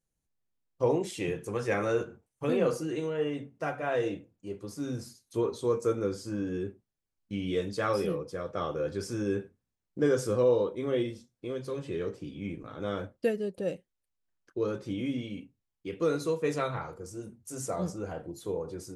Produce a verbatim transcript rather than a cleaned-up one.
同学怎么讲呢？朋友嗯是因为大概也不是说说真的是语言交流是，交到的，就是那个时候因为因为中学有体育嘛，那对对对，我的体育也不能说非常好，可是至少嗯是还不错，就是